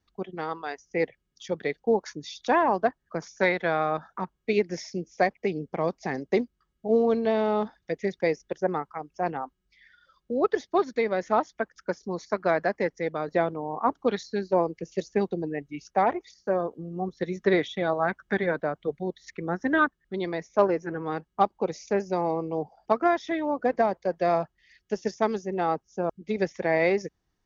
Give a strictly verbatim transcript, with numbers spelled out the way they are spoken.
kurināmais ir šobrīd koksnes šķelda, kas ir uh, ap piecdesmit septiņi procenti un uh, pēc iespējas par zemākām cenām. Otrs pozitīvais aspekts, kas mūs sagaida attiecībā uz jauno apkuras sezonu, tas ir siltumenerģijas tarifs. Uh, mums ir izdevies šajā laika periodā to būtiski mazināt. Un, ja mēs salīdzinām ar apkuras sezonu pagājušajo gadā, tad uh, tas ir samazināts uh, divas reizes.